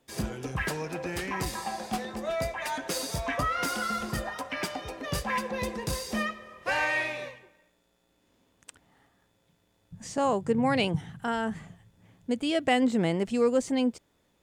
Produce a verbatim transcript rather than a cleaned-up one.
So, good morning. Uh, Medea Benjamin, if you were listening to